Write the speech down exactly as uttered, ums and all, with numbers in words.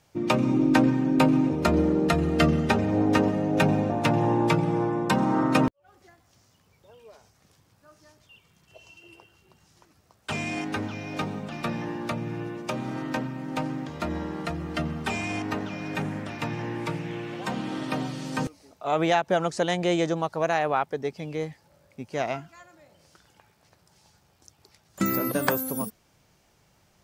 अब यहाँ पे हम लोग चलेंगे, ये जो मकबरा है वहाँ पे देखेंगे कि क्या है। चलते हैं दोस्तों।